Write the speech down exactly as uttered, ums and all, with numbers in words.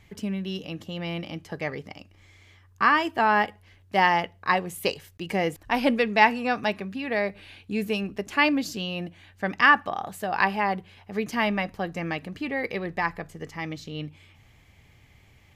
opportunity and came in and took everything. I thought that I was safe because I had been backing up my computer using the Time Machine from Apple. So I had, every time I plugged in my computer, it would back up to the Time Machine.